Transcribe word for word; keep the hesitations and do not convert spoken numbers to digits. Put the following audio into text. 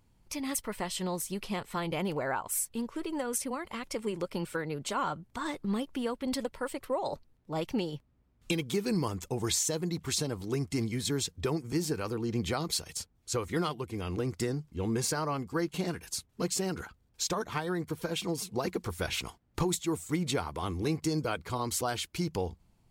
LinkedIn has professionals you can't find anywhere else, including those who aren't actively looking for a new job, but might be open to the perfect role, like me. In a given month, over seventy percent of LinkedIn users don't visit other leading job sites. So if you're not looking on LinkedIn, you'll miss out on great candidates, like Sandra. Start hiring professionals like a professional. Post your free job on linkedin.com slash people